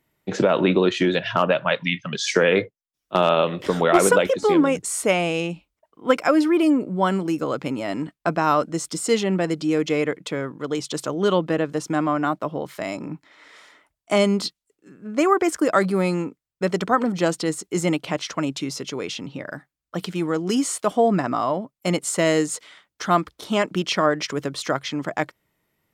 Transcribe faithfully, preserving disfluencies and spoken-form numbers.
thinks about legal issues and how that might lead them astray um, from where well, I would like to see them. Some people might say, like, I was reading one legal opinion about this decision by the D O J to, to release just a little bit of this memo, not the whole thing. And they were basically arguing that the Department of Justice is in a catch twenty-two situation here. Like, if you release the whole memo and it says Trump can't be charged with obstruction for ex-